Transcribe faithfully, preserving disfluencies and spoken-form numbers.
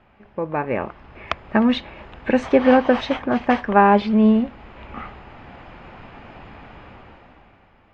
pobavilo. Tam už prostě bylo to všechno tak vážný.